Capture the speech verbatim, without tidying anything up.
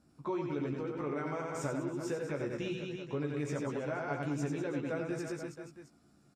Coimplementó el programa Salud Cerca de Ti, con el que se apoyará a quince mil habitantes